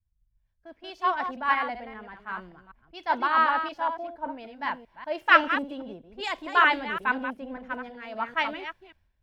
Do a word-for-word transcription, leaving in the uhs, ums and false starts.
คือพี่ชอบอธิบายอะไรเป็นนามธรรมอ่ะพี่จะบ้าพี่ชอบพูดคอมเมนต์แบบเฮ้ยฟังจริงๆดิพี่อธิบายมาดิฟังจริงๆมันทำยังไงวะใครไม่